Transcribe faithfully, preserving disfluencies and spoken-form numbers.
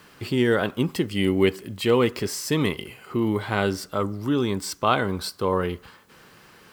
Hear an interview with Joey Kissimmee, who has a really inspiring story.